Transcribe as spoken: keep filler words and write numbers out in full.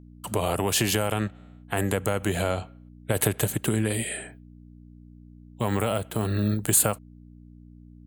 أخبار وشجارا عند بابها لا تلتفت إليه، وامرأة بساق